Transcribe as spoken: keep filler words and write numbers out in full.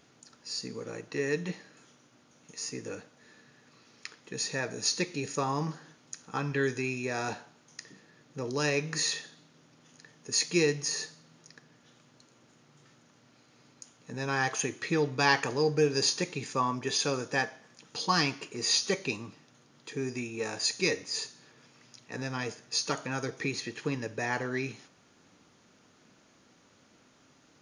See what I did? You see the, just have the sticky foam under the uh, the legs, the skids, and then I actually peeled back a little bit of the sticky foam just so that that plank is sticking to the uh, skids. And then I stuck another piece between the battery